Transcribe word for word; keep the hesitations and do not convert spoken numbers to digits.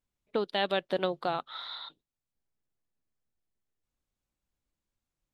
होता है बर्तनों का।